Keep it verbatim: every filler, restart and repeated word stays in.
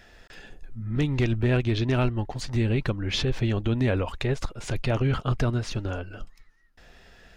Mengelberg est généralement considéré comme le chef ayant donné à l'orchestre sa carrure internationale.